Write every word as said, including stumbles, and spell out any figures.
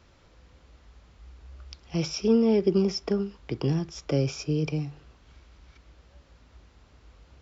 осиное гнездо пятнадцатая серия